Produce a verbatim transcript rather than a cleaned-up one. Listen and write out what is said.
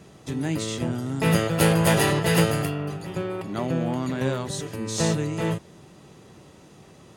No one else can see.